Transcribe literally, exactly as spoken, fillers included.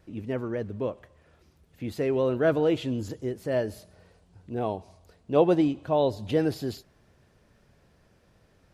You've never read the book. If you say, well, in Revelations it says, no. Nobody calls Genesis